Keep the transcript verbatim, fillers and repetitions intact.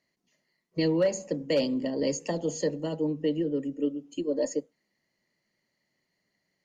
Nel West Bengal è stato osservato un periodo riproduttivo da settembre